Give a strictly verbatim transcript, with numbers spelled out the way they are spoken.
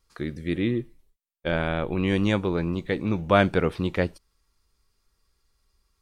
двери. Uh, у нее не было никаких, ну, бамперов никаких.